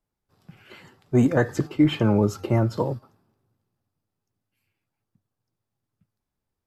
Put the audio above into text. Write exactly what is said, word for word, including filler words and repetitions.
The execution was cancelled.